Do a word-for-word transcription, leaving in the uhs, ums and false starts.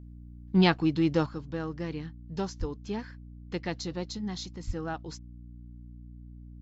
Някои дойдоха в България, доста от тях, така че вече нашите села остават.